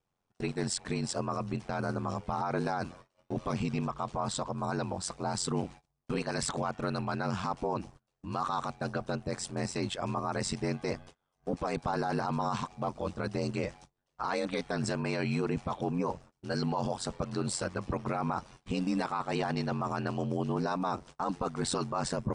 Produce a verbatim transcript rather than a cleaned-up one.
Written screens ang mga bintana ng mga paaralan upang hindi makapasok ang mga lamok sa classroom. Tuwing alas kwatro naman ng hapon, makakatanggap ng text message ang mga residente upang ipaalala ang mga hakbang kontra dengue. Ayon kay Tanza Mayor Yuri Pacumio na lumuhok sa paglunsad ng programa, hindi nakakayanin ng mga namumuno lamang ang pagresolba sa